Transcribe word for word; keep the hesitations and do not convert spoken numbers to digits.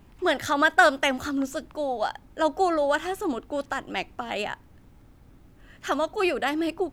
เหมือนเขามาเติมเต็มความรู้สึกกูอะแล้วกูรู้ว่าถ้าสมมติกูตัดแม็กไปอะถามว่ากูอยู่ได้ไหมกู